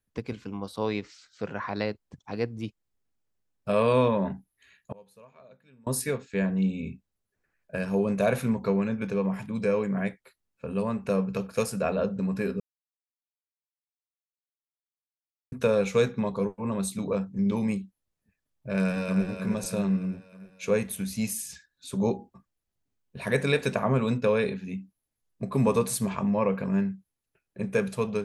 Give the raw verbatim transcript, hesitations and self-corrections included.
تاكل في المصايف، في الرحلات، الحاجات دي. اه، هو بصراحة أكل المصيف يعني، آه، هو أنت عارف المكونات بتبقى محدودة أوي معاك، فاللي هو أنت بتقتصد على قد ما تقدر. أنت شوية مكرونة مسلوقة اندومي، آه، ممكن مثلا شوية سوسيس سجق، الحاجات اللي هي بتتعمل وأنت واقف دي. ممكن بطاطس محمرة كمان. أنت بتفضل